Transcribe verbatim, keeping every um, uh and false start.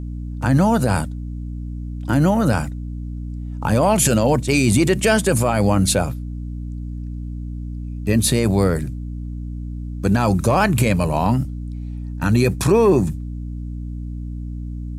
I know that. I know that. I also know it's easy to justify oneself. Didn't say a word. But now God came along and he approved